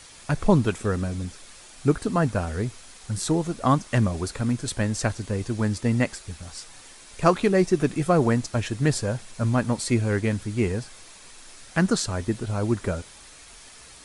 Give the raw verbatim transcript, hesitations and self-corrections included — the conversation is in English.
I pondered for a moment, looked at my diary, and saw that Aunt Emma was coming to spend Saturday to Wednesday next with us, calculated that if I went I should miss her and might not see her again for years, and decided that I would go.